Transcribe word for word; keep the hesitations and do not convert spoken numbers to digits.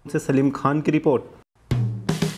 से सलीम खान की रिपोर्ट।